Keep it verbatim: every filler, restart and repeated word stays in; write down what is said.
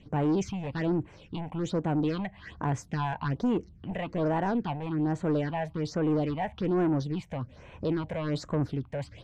país y llegaron incluso también hasta aquí. Recordarán también unas oleadas de solidaridad que no hemos visto en otros conflictos.